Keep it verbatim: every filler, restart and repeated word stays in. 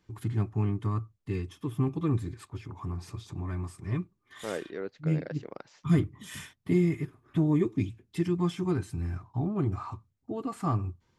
目的なポイントあって、ちょっとそのことについて少しお話しさせてもらいますね。はい、よろしくお願いします。はい。で、えっと、よく行ってる場所がですね、青森の八甲田山